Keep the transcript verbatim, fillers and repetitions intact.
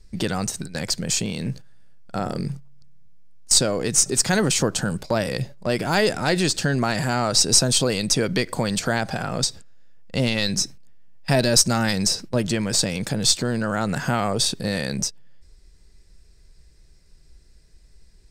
get onto the next machine. Um, so it's it's kind of a short-term play. Like I, I just turned my house essentially into a Bitcoin trap house and had S nines, like Jim was saying, kind of strewn around the house. And